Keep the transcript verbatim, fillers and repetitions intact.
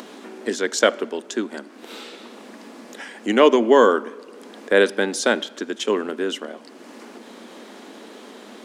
is acceptable to him. You know the word that has been sent to the children of Israel.